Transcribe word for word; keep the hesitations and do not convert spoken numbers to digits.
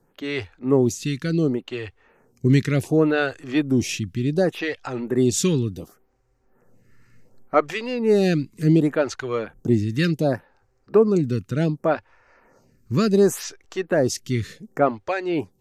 Новости экономики. У микрофона ведущий передачи Андрей Солодов. Обвинение американского президента Дональда Трампа в адрес китайских компаний